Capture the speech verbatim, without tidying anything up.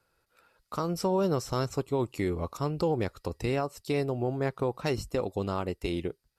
肝臓への酸素供給は肝動脈と低圧系の門脈を介して行われている。